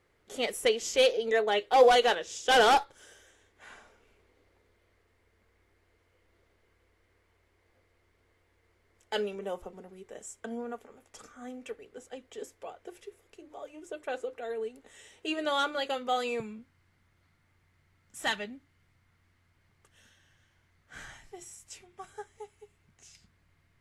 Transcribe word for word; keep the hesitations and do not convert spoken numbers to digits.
can't say shit and you're like, oh, I gotta shut up. I don't even know if I'm gonna read this. I don't even know if I have time to read this. I just bought the two fucking volumes of Dress Up Darling. Even though I'm like on volume seven. This is too much.